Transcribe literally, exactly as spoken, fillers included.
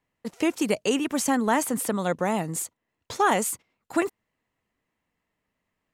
fifty to eighty percent less than similar brands. Plus, Quince